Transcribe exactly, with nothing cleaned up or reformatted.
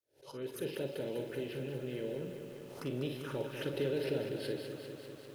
Größte Stadt der Europäischen Union, die nicht Hauptstadt ihres Landes ist.